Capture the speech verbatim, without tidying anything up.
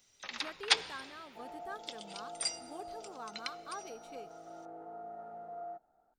જટિલતાના વધતા ક્રમમાં ગોઠવવામાં આવે છે.